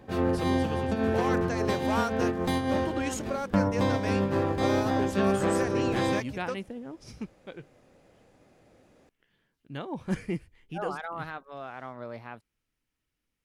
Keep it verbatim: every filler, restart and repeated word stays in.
Essa música, porta elevada, então tudo isso para atender também uh, os nossos velhinhos, né? You got tanto... anything else? No. He no, does... I don't have. A, I don't really have